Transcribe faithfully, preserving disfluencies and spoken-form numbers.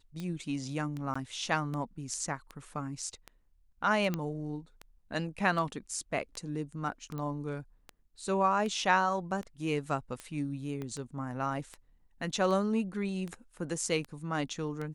beauty's young life shall not be sacrificed. I am old, and cannot expect to live much longer, so I shall but give up a few years of my life, and shall only grieve for the sake of my children.